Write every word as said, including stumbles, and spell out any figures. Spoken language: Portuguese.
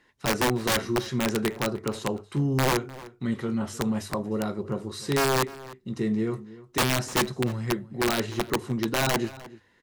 fazer os ajustes mais adequados para sua altura, uma inclinação mais favorável para você, entendeu? Tem acerto com regulagem de profundidade.